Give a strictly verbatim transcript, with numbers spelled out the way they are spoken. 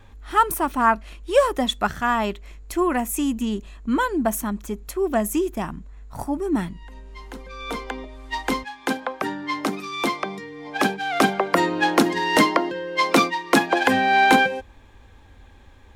همسفر یادش بخیر، تو رسیدی من به سمت تو وزیدم. خوب من.